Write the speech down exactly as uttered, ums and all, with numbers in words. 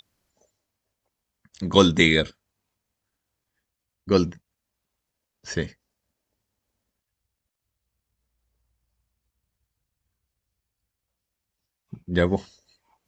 Gold Digger. Gold. Sí. Ya, pues.